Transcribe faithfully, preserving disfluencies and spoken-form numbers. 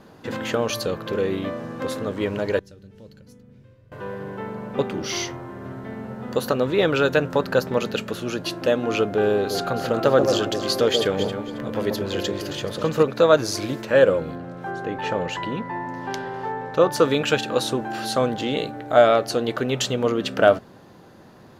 W książce, o której postanowiłem nagrać cały ten podcast. Otóż postanowiłem, że ten podcast może też posłużyć temu, żeby skonfrontować z rzeczywistością, no powiedzmy z rzeczywistością, skonfrontować z literą z tej książki to, co większość osób sądzi, a co niekoniecznie może być prawdą.